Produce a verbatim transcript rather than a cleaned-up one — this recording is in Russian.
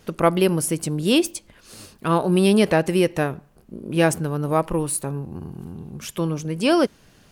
что проблемы с этим есть. У меня нет ответа ясного на вопрос, там, что нужно делать.